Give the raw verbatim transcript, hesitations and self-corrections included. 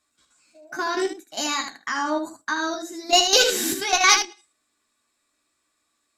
Kommt er auch aus Lemberg?